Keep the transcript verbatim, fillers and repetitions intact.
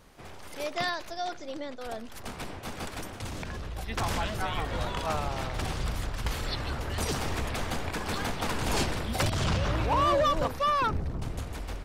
哎，这这个屋子里面很多人。机场翻刚好了。哇 ！What the fuck！